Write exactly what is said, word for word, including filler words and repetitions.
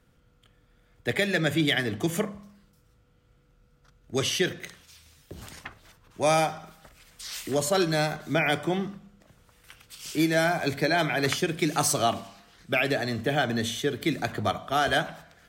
تكلم فيه عن الكفر والشرك، ووصلنا معكم إلى الكلام على الشرك الأصغر بعد أن انتهى من الشرك الأكبر. قال